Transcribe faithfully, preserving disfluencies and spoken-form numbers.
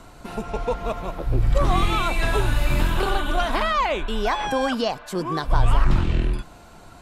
Гей! І я то є чудна коза.